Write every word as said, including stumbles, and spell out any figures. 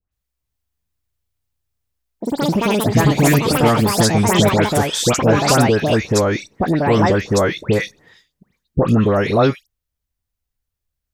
What number eight load?